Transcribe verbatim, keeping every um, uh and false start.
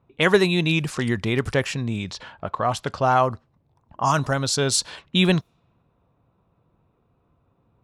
Everything you need for your data protection needs across the cloud, on premises, even